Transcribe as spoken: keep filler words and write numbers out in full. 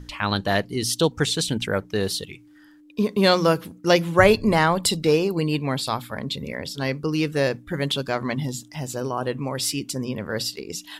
talent that is still persistent throughout the city? You know, look, like right now, today, we need more software engineers. And I believe the provincial government has, has allotted more seats in the universities.